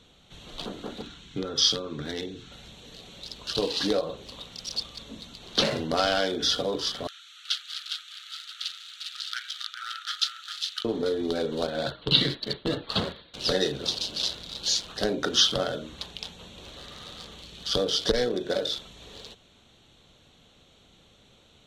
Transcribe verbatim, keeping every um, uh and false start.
your son, took you, and my eyes so strong. Too very well, where anyway, thank you, Strad. So stay with us.